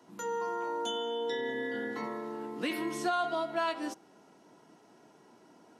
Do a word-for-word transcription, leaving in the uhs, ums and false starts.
Leave from softball practice.